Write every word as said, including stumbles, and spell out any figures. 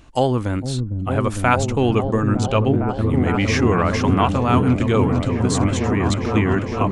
All events, I have a fast hold of Bernard's double, and you may be sure I shall not allow him to go until this mystery is cleared up.